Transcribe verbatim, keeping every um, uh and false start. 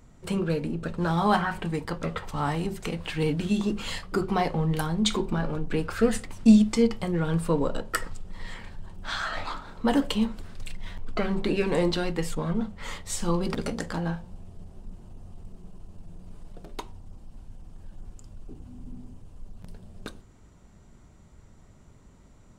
Thing ready, but now I have to wake up at five, get ready, cook my own lunch, cook my own breakfast, eat it and run for work. But okay, time to, you know, enjoy this one. So wait, look at the color.